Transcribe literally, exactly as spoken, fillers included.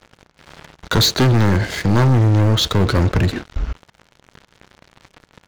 Костыльная финал юниорского гран-при.